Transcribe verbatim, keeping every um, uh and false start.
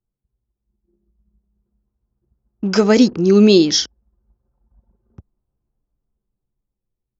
Говорить не умеешь.